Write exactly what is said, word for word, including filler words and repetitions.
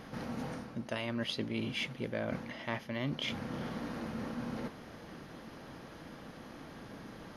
The diameter should be should be about half an inch.